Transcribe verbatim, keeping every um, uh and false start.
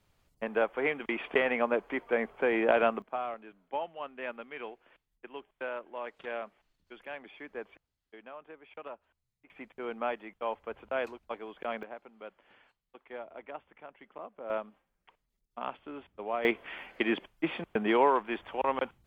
And uh, for him to be standing on that fifteenth tee, eight under par, and just bomb one down the middle, it looked uh, like uh, he was going to shoot that sixty-two. No one's ever shot a sixty-two in major golf, but today it looked like it was going to happen. But look, uh, Augusta Country Club, um, Masters, the way it is positioned and the aura of this tournament,